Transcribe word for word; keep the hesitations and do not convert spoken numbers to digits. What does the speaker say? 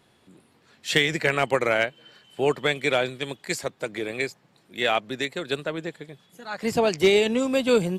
शहीद कहना पड़ रहा है। वोट बैंक की राजनीति में किस हद तक गिरेंगे ये आप भी देखें और जनता भी देखेंगे। सर आखिरी सवाल, जेएनयू में जो